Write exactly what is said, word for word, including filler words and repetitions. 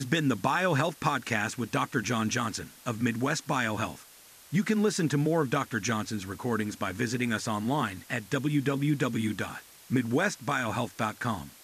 has been the BioHealth Podcast with Doctor John Johnson of Midwest BioHealth. You can listen to more of Doctor Johnson's recordings by visiting us online at w w w dot midwest biohealth dot com.